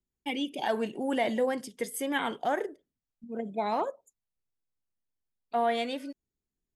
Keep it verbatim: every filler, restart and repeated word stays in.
الحريكة او الاولى اللي هو انت بترسمي على الارض مربعات. اه يعني في